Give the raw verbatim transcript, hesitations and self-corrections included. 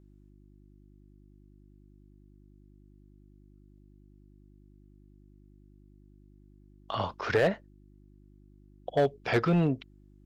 아, 그래? 어, 백은